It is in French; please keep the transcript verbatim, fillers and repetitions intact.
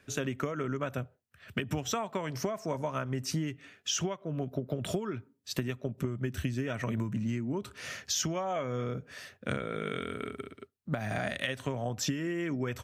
à l'école le matin. Mais pour ça, encore une fois, il faut avoir un métier soit qu'on, qu'on contrôle, c'est-à-dire qu'on peut maîtriser, agent immobilier ou autre, soit euh, euh, bah, être rentier ou être